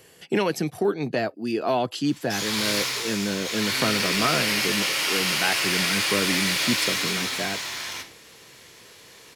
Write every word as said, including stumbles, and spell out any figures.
You know, it's important that we all keep that in the in the in the front of our mind, in the, or in the back of your mind, wherever you may keep something like that.